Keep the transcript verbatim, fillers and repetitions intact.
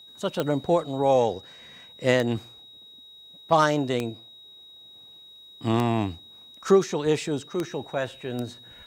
such an important role in finding mm, crucial issues, crucial questions